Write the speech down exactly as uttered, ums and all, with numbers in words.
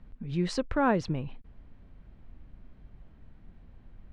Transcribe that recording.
You surprise me.